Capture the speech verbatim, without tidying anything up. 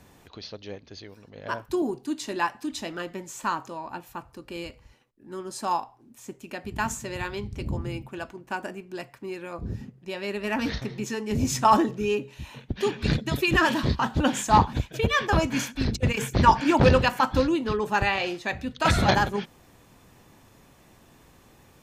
questa gente, secondo me. Ma eh. tu, tu, ce l'hai, tu ci hai mai pensato al fatto che, non lo so, se ti capitasse veramente come in quella puntata di Black Mirror di avere veramente bisogno di soldi, tu, tu fino a non lo so, fino a dove ti spingeresti? No, io quello che ha fatto lui non lo farei, cioè piuttosto ad arrubare